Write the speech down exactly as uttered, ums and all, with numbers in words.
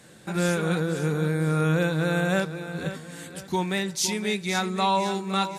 تكمل چی میگی اللهم